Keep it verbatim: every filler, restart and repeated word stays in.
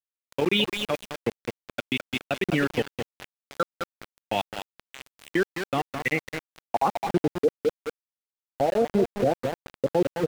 Cody eleven years old. Here's something all